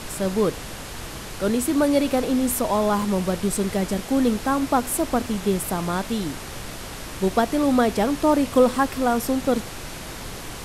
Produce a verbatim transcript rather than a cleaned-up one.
tersebut. Kondisi mengerikan ini seolah membuat Dusun Kajar Kuning tampak seperti desa mati. Bupati Lumajang Thoriqul Haq langsung ter